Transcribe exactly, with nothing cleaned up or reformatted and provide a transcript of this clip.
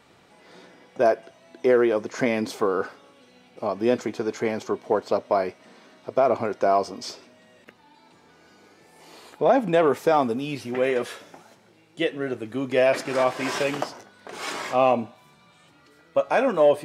that area of the transfer, uh, the entry to the transfer ports, up by about one hundred thousandths. Well, I've never found an easy way of getting rid of the glue gasket off these things. Um, but I don't know if